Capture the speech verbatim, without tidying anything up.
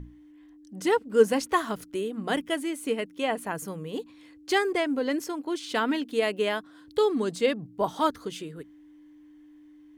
जब गुज़श्ता हफ्ते मरकज़े सेहत के असासों में चंद एम्बुलेंसों को शामिल किया गया तो मुझे बहुत खुशी हुई।